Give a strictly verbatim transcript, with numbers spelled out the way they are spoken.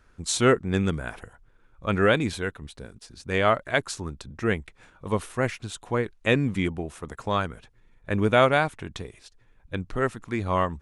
certain in the matter. Under any circumstances, they are excellent to drink, of a freshness quite enviable for the climate, and without aftertaste, and perfectly harmless.